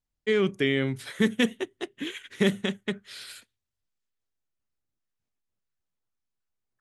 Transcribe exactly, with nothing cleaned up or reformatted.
Meu tempo.